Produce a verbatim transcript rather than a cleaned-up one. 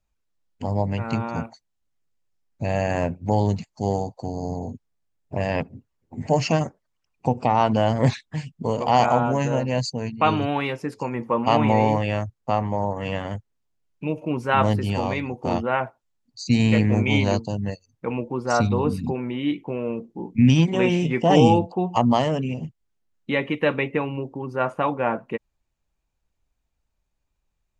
Normalmente tem Ah, coco. É, bolo de coco, é, poxa, cocada, há algumas cocada, variações de pamonha, vocês comem pamonha aí? pamonha, pamonha, Mucunzá, vocês comem mandioca, mucunzá? Que é sim, com munguzá milho? também, É o mucunzá doce sim, com, mi, com, com milho leite e de tá aí, coco. a maioria, E aqui também tem um mucunzá salgado, que é